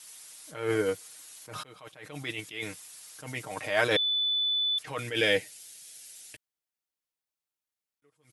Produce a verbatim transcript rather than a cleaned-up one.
เออแต่คือเขาใช้เครื่องบินจริงๆเครื่องบินของแท้เลยชนไปเลย